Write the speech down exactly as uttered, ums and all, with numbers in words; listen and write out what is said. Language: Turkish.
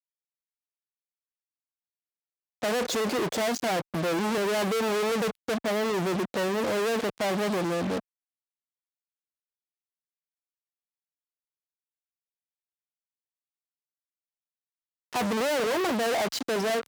Evet, çünkü üçer saatte ya benim yirmi dakika falan izlediklerimin öyle çok fazla geliyordu. Ha biliyorum ama böyle açık özel